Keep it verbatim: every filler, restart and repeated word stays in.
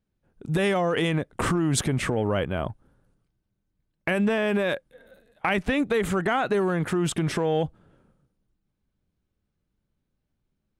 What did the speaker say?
They are in cruise control right now. And then uh, I think they forgot they were in cruise control